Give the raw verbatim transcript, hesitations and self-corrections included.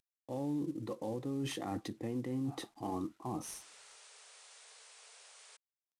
All the others are dependent on us.